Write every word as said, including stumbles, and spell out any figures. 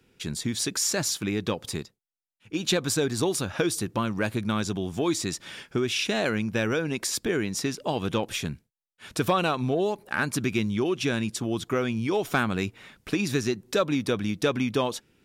who've successfully adopted. Each episode is also hosted by recognisable voices who are sharing their own experiences of adoption. To find out more and to begin your journey towards growing your family, please visit w w w dot